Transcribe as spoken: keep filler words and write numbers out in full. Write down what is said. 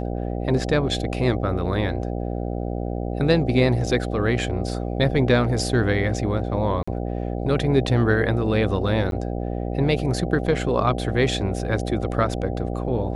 and established a camp on the land, and then began his explorations, mapping down his survey as he went along, noting the timber and the lay of the land, and making superficial observations as to the prospect of coal.